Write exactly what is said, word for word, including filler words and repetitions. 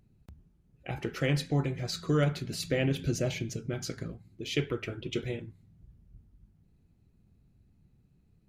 After transporting Hasekura to the Spanish possessions of Mexico, the ship returned to Japan.